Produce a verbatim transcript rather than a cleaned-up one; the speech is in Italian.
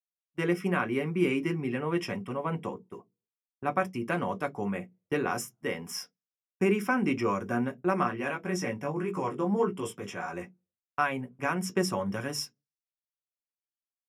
delle finali N B A del millenovecentonovantotto, la partita nota come The Last Dance. Per i fan di Jordan, la maglia rappresenta un ricordo molto speciale. Ein ganz besonderes